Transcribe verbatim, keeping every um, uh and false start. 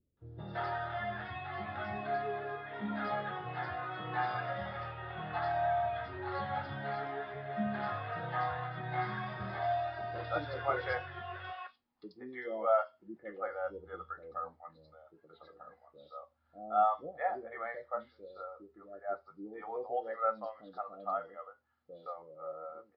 Okay. Did you, uh, did you play that, the other Bridge card once, uh, this other card once, so. Um, yeah, anyway, any questions, uh, feel free to ask. The, the whole thing of that song is kind of the timing of it. So, uh,